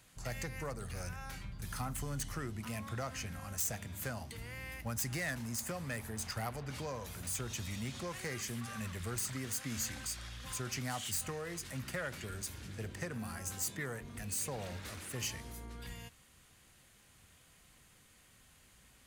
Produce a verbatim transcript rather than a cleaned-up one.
Eclectic Brotherhood, the Confluence crew began production on a second film. Once again, these filmmakers traveled the globe in search of unique locations and a diversity of species, searching out the stories and characters that epitomize the spirit and soul of fishing.